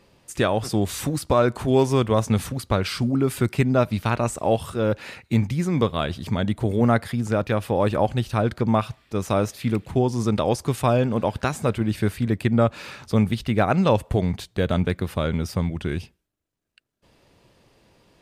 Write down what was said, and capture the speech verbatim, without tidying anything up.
Du hast ja auch so Fußballkurse, du hast eine Fußballschule für Kinder. Wie war das auch äh, in diesem Bereich? Ich meine, die Corona-Krise hat ja für euch auch nicht Halt gemacht. Das heißt, viele Kurse sind ausgefallen und auch das natürlich für viele Kinder so ein wichtiger Anlaufpunkt, der dann weggefallen ist, vermute ich.